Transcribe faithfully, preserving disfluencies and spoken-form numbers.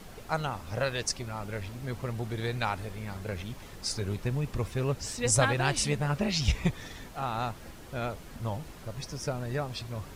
a na hradeckém nádraží, mimochodem obě dvě nádherný nádraží, sledujte můj profil Zavináč Svět nádraží. A, uh, no, chápeš to, co já nedělám všechno.